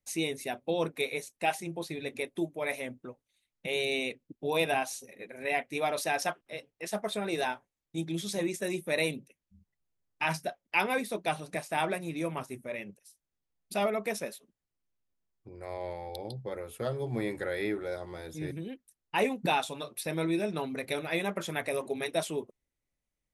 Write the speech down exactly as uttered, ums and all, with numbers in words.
ciencia, porque es casi imposible que tú, por ejemplo, eh, puedas reactivar, o sea, esa, eh, esa personalidad incluso se viste diferente. Hasta, han visto casos que hasta hablan idiomas diferentes. ¿Sabes lo que es eso? No, pero eso es algo muy increíble, déjame decir. Ujú. Hay un caso, no, se me olvidó el nombre, que una- hay una persona que documenta su,